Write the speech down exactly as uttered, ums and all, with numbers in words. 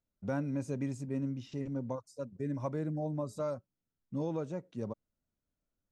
Ben mesela birisi benim bir şeyime baksa, benim haberim olmasa ne olacak ki ya?